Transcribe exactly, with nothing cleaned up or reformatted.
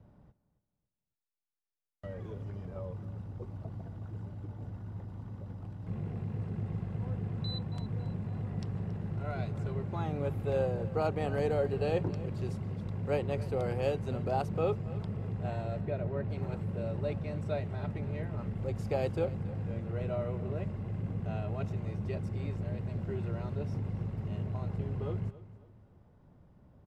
Alright, yeah, we need help. Alright, so we're playing with the broadband radar today, which is right next to our heads in a bass boat. Uh, I've got it working with the Lake Insight mapping here on Lake Skiatook, doing the radar overlay, uh, watching these jet skis and everything cruise around us, and pontoon boats.